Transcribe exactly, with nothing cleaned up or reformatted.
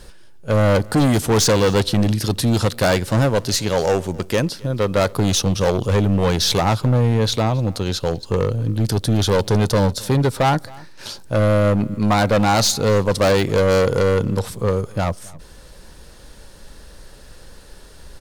Uh, kun je je voorstellen dat je in de literatuur gaat kijken van hè, wat is hier al over bekend. Hè, daar, daar kun je soms al hele mooie slagen mee uh, slaan, want er is al uh, in de literatuur is wel het een en ander te vinden vaak. Uh, maar daarnaast uh, wat wij uh, uh, nog uh, ja,